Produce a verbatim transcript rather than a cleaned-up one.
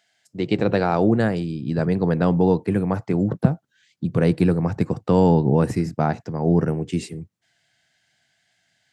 de qué trata cada una y, y también comentar un poco qué es lo que más te gusta y por ahí qué es lo que más te costó o decís, va, esto me aburre muchísimo.